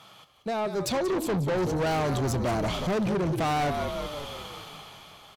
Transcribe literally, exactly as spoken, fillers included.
Now, the total from both rounds was about one hundred five